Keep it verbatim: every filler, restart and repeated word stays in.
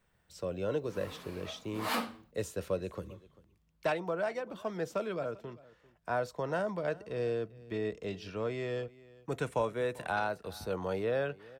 سالیان گذشته داشتیم استفاده کنیم. در این باره اگر بخوام مثالی رو براتون عرض کنم، باید به اجرای متفاوت از اوسترمایر